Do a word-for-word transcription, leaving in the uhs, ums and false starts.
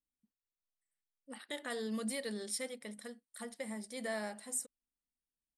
الحقيقة المدير الشركة اللي دخلت دخلت فيها جديدة تحسه